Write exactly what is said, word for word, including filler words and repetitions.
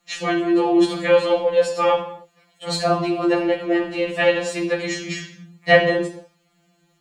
és mondjuk dolgoztunk el azon, hogy ezt a scoutingot ennek mentén fejlesztétek, és is rendet